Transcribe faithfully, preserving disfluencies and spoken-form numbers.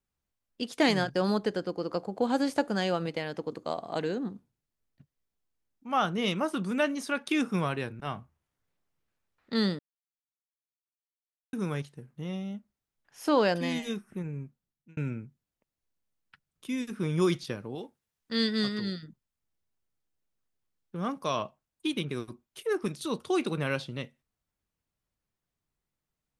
行きたいなっうん。て思ってたとことか、ここ外したくないわみたいなとことかある？まあね、まず無難にそれはきゅうふんはあるやんな。うん。きゅうふんは行きたいよね。そうやね。きゅうふん、うん。きゅうふん余市やろ。うんあと、うんでもなんか、聞いてんけど、きゅうふんってちょっと遠いところにあるらしいね。